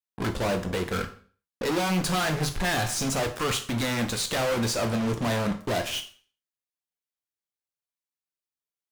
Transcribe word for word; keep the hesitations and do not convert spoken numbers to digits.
replied the baker. A long time has passed since I first began to scour this oven with my own flesh.